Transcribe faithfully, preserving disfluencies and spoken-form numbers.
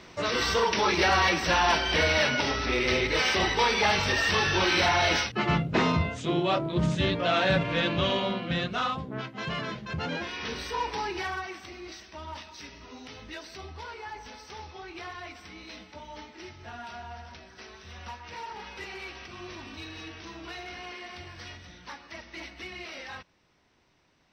Eu sou Goiás até morrer, eu sou Goiás, eu sou Goiás. Sua torcida é fenomenal. Eu sou Goiás Esporte Clube, eu sou Goiás, eu sou Goiás e vou gritar. Até o peito me doer, até perder a...